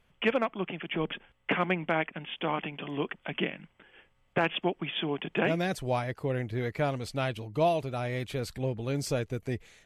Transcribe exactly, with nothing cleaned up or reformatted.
given up looking for jobs, coming back and starting to look again. That's what we saw today. And that's why, according to economist Nigel Galt at I H S Global Insight, that the